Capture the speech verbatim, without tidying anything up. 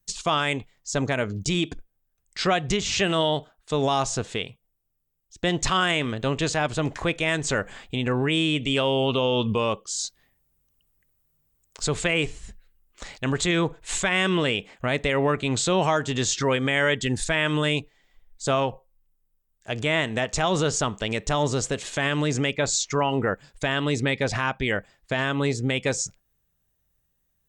find some kind of deep, traditional philosophy. Spend time. Don't just have some quick answer. You need to read the old, old books. So faith. Number two, family, right? They are working so hard to destroy marriage and family. So again, that tells us something. It tells us that families make us stronger. Families make us happier. Families make us